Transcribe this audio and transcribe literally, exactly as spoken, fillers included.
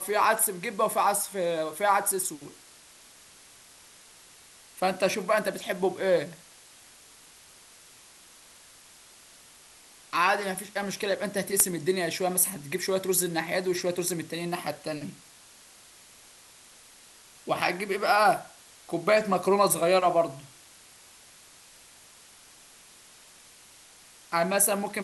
في عدس بجبه وفي عدس في في عدس اسود. فانت شوف بقى انت بتحبه بايه. عادي مفيش اي مشكله. يبقى انت هتقسم الدنيا شويه، مثلا هتجيب شويه رز الناحيه دي وشويه رز من التانيين الناحيه التانيه. وهتجيب ايه بقى؟ كوبايه مكرونه صغيره برضو. يعني مثلا ممكن